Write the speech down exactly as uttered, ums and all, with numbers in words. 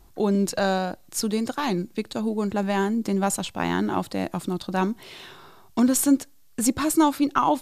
Und äh, zu den dreien, Victor Hugo und Laverne, den Wasserspeiern auf, der, auf Notre Dame. Und es sind, sie passen auf ihn auf,